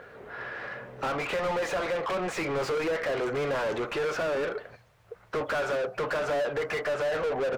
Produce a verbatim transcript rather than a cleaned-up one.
A mí que no me salgan con signos zodiacales ni nada. Yo quiero saber tu casa, tu casa, de qué casa de Hogwarts